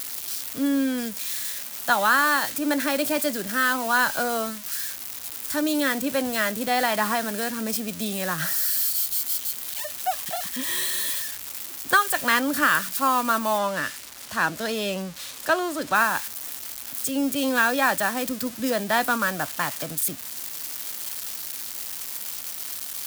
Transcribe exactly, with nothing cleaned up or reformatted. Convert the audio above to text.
อืมแต่ว่าที่มันให้ได้แค่ เจ็ดจุดห้า เพราะว่าเออถ้ามีงานที่เป็นงานที่ได้รายได้มันก็จะทำให้ชีวิตดีไงล่ะ นอกจากนั้นค่ะพอมามองอ่ะถามตัวเองก็รู้สึกว่าจริงๆแล้วอยากจะให้ทุกๆเดือนได้ประมาณแบบแปดเต็มสิบ